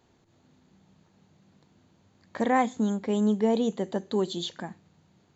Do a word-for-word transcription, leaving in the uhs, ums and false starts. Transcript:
красненькая не горит эта точечка